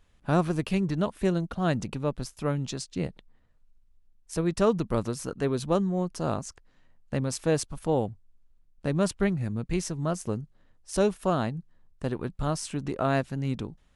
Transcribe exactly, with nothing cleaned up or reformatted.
However, the king did not feel inclined to give up his throne just yet. So he told the brothers that there was one more task they must first perform. They must bring him a piece of muslin so fine that it would pass through the eye of a needle.